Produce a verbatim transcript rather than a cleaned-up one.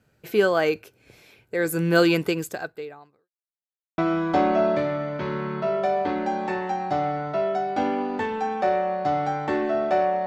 I feel like there's a million things to update on.